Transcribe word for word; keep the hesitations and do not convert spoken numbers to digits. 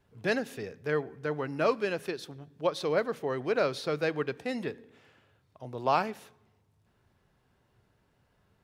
benefit. There, there were no benefits whatsoever for a widow, so they were dependent on the life